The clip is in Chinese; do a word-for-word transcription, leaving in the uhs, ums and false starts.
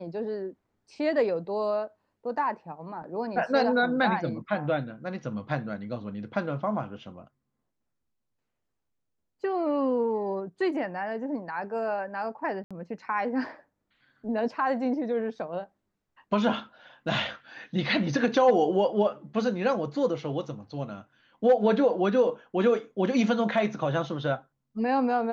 你就是切的有多多大条嘛。如果你切那那那那你怎么判断呢？那你怎么判断？你告诉我你的判断方法是什么？就最简单的就是你拿个拿个筷子什么去插一下，你能插得进去就是熟了。不是，来，你看你这个教我，我我不是你让我做的时候我怎么做呢？我我就我就我就我就一分钟开一次烤箱是不是？没有没有没